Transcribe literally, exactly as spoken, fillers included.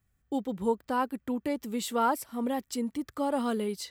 उपभोक्ताक टूटैत विश्वास हमरा चिन्तित कऽ रहल अछि।